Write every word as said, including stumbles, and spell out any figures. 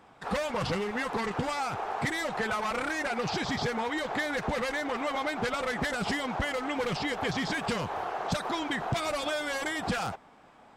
¿Cómo se durmió Courtois? Creo que la barrera, no sé si se movió, que después veremos nuevamente la reiteración, pero el número siete, Cisecho, sacó un disparo de derecha.